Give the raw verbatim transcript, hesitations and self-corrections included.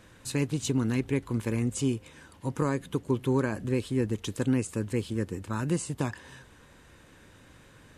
Svetit ćemo najpre konferenciji o projektu Kultura dve hiljade četrnaesta do dve hiljade dvadeseta.